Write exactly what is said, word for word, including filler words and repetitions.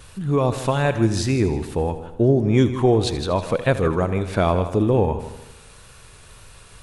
who are fired with zeal for all new causes are forever running foul of the law.